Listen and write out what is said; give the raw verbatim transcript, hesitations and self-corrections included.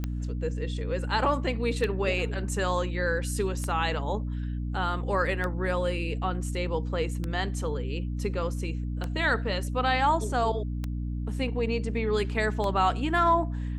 That's what this issue is. I don't think we should wait until you're suicidal um, or in a really unstable place mentally to go see a therapist. But I also think we need to be really careful about, you know,